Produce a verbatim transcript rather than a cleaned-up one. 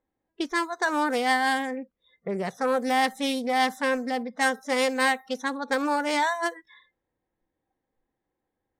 Kisah Montréal, le garçon de la fille, la femme de l'habitant de Saint-Marc, qui s'en va à Montréal.